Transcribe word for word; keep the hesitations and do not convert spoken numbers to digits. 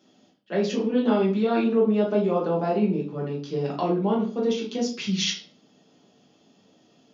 رئیس جمهور نامیبیا این رو میاد و یادآوری میکنه که آلمان خودش یکی از پیش